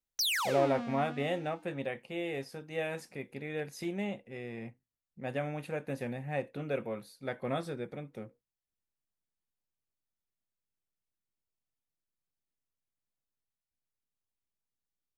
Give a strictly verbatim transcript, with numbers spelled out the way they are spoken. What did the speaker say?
Hola, hola, ¿cómo vas? Bien, ¿no? Pues mira que esos días que quiero ir al cine, eh, me ha llamado mucho la atención esa de Thunderbolts. ¿La conoces de pronto?